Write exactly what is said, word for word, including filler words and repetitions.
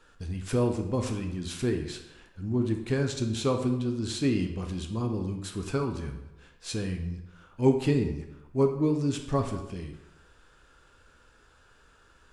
Then he fell to buffeting his face, and would have cast himself into the sea, but his Mamelukes withheld him, saying, O king, what will this profit thee?